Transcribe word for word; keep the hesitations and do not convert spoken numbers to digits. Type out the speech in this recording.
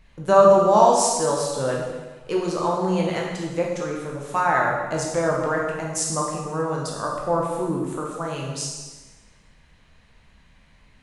Though the walls still stood, it was only an empty victory for the fire, as bare brick and smoking ruins are poor food for flames.